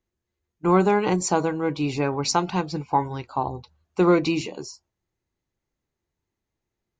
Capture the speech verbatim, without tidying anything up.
Northern and Southern Rhodesia were sometimes informally called "the Rhodesias".